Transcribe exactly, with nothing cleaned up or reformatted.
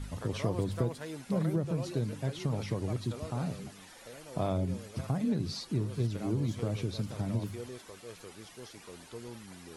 internal struggles, but well, you referenced an external struggle, which is time. Um, time is, is, is really precious, and time is